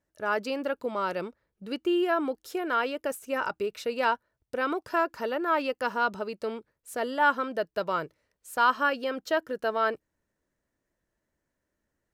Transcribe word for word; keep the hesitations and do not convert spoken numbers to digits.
राजेन्द्रकुमारं द्वितीयमुख्यनायकस्य अपेक्षया प्रमुखखलनायकः भवितुं सल्लाहं दत्तवान्, साहाय्यं च कृतवान्।